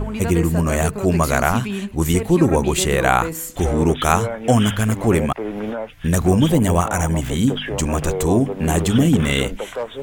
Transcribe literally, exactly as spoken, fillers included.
egirira muno ya kumagara guthie kundu gwa gucera kuhuruka ona kana kurima naguo muthenya wa aramithi Jumatatu na Jumaine